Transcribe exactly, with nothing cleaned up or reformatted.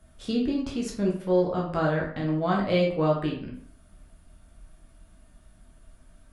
Heaping teaspoonful of butter and one egg well beaten.